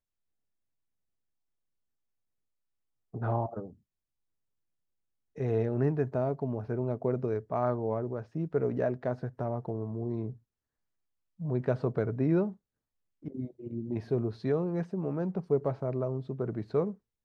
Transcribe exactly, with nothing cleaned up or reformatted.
No, eh, uno intentaba como hacer un acuerdo de pago o algo así, pero ya el caso estaba como muy, muy caso perdido. Y, y mi solución en ese momento fue pasarla a un supervisor